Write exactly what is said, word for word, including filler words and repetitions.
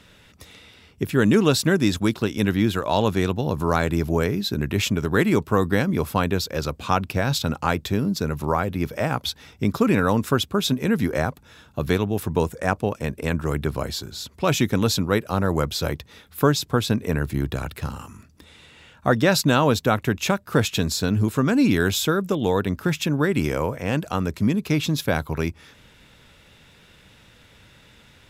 If you're a new listener, these weekly interviews are all available a variety of ways. In addition to the radio program, you'll find us as a podcast on iTunes and a variety of apps, including our own first-person interview app, available for both Apple and Android devices. Plus, you can listen right on our website, first person interview dot com. Our guest now is Doctor Chuck Christensen, who for many years served the Lord in Christian radio and on the communications faculty